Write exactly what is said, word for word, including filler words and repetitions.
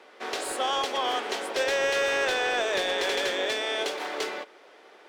someone who's there.